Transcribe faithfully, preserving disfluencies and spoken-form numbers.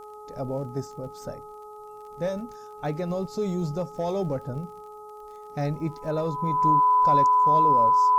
about this website. Then I can also use the follow button, and it allows me to collect followers